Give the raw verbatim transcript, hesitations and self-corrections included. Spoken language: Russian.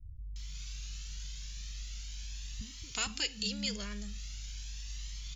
папа и милана